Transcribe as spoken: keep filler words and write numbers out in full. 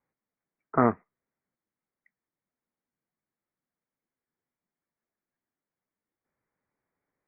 un.